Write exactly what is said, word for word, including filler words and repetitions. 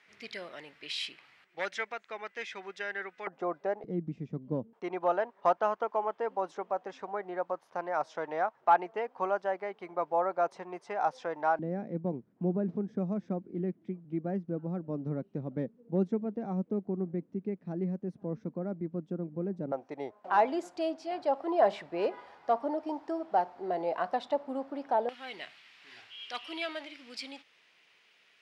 ক্ষতিটাও অনেক বেশি। বজ্রপাত কমাতে সবুজায়নের উপর জোর দেন এই বিশেষজ্ঞ। তিনি বলেন, হতাহত কমাতে বজ্রপাতের সময় নিরাপদ স্থানে আশ্রয় নেয়া, পানিতে, খোলা জায়গায় কিংবা বড় গাছের নিচে আশ্রয় না নেয়া এবং মোবাইল ফোন সহ সব ইলেকট্রিক ডিভাইস ব্যবহার বন্ধ রাখতে হবে। বজ্রপাতে আহত কোনো ব্যক্তিকে খালি হাতে স্পর্শ করা বিপজ্জনক বলে জানান তিনি। আর্লি স্টেজে যখনই আসবে তখনও কিন্তু মানে আকাশটা পুরোপুরি কালো হয় না, তখনই আমাদেরকে বুঝে নিতে